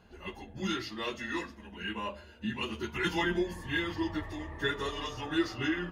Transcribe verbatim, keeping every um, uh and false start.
Ako budeš radio još problema, ima da te pretvorimo u snježnog kartunketa, razumiješ li?